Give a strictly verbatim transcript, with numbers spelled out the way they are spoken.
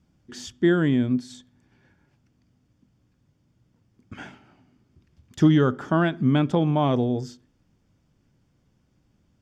experience to your current mental models